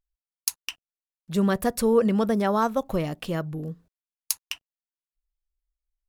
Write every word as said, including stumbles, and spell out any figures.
Jumatatu nĩ mũthenya wa thoko ya Kiambu.